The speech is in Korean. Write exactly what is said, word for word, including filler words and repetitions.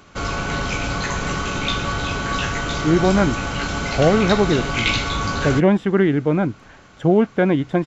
일본은 덜 회복이 됐습니다. 자, 이런 식으로 일본은 좋을 때는 이천십팔